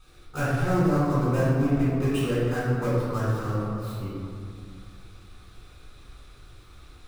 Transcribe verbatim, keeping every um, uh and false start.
I fell down on the bed weeping bitterly and wet myself to sleep.